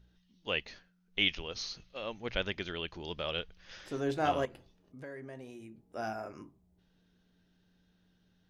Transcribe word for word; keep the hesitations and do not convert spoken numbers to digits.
like ageless, um, which I think is really cool about it. So there's not um, like very many um,